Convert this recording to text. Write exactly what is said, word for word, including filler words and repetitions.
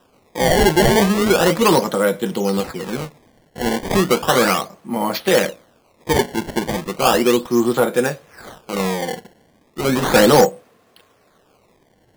あれ、ドラマ風、あれ、プロの方がやってると思いますけどね。あの、とにかくカメラ回して、トロップ作ったりとか、いろいろ工夫されてね、あの、よんじゅっさいの